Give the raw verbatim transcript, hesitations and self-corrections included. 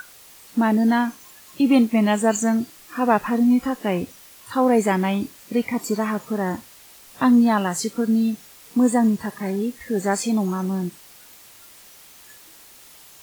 मानोना इभेन्ट मेनेजारजों हाबाफारिनि थाखाय सावरायजानाय रैखाथि राहाफोरा आंनि आलासिफोरनि मोजांनि थाखाय थोजासे नङामोन।